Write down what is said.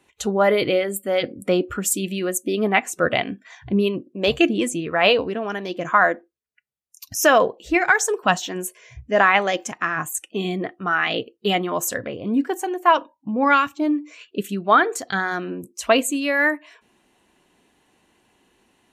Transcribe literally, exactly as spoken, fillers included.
to what it is that they perceive you as being an expert in. I mean, make it easy, right? We don't want to make it hard. So here are some questions that I like to ask in my annual survey. And you could send this out more often if you want, um, twice a year.